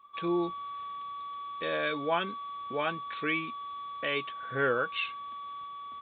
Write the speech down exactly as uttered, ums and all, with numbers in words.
to uh, one one three eight hertz.